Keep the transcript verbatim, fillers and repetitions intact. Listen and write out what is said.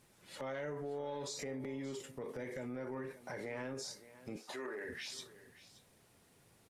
Firewalls can be used to protect a network against intruders.